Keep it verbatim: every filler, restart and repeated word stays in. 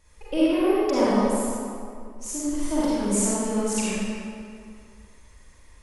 Ignorant devils, sympathetically said the oyster.